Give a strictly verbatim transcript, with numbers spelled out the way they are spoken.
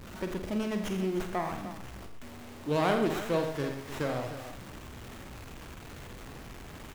But the opinion of Judy was gone. Well, I always felt that uh,